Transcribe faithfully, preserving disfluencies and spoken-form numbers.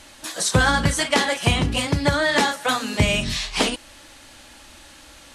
A scrub is a guy that can't get no love from me. Hey